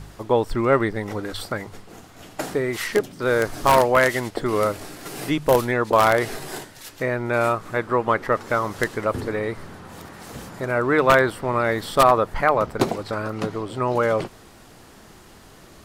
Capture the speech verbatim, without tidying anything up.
I'll go through everything with this thing. They shipped the Power Wagon to a depot nearby, and uh, I drove my truck down and picked it up today. And I realized when I saw the pallet that it was on that there was no way I was